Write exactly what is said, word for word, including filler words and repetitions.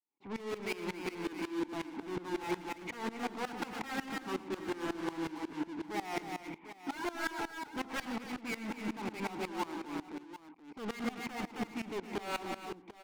It's really amazing thing that we like remember like joining a bunch of friends, most of them were dead. The friends experiencing something other than so then you start to see the dog